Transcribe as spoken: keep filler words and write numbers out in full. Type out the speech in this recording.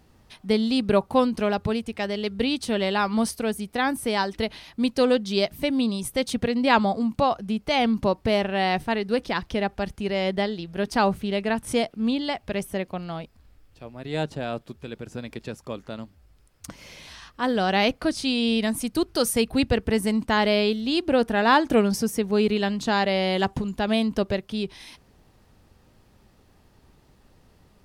del libro Contro la politica delle briciole, la Mostrosi Trans e altre mitologie femministe. Ci prendiamo un po' di tempo per fare due chiacchiere a partire dal libro. Ciao File, grazie mille per essere con noi. Ciao Maria, ciao a tutte le persone che ci ascoltano. Allora, eccoci, innanzitutto sei qui per presentare il libro, tra l'altro non so se vuoi rilanciare l'appuntamento per chi